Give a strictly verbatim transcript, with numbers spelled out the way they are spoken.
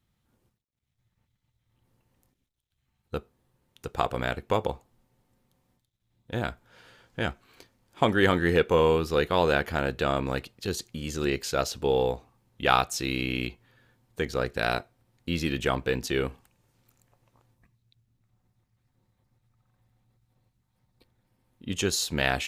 The, the Pop-O-Matic bubble. Yeah, yeah. Hungry Hungry Hippos, like all that kind of dumb, like just easily accessible, Yahtzee, things like that. Easy to jump into. You just smash